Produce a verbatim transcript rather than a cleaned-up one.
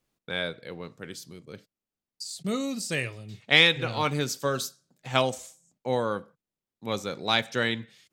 that it went pretty smoothly. Smooth sailing. And yeah. on his first health or was it life drain,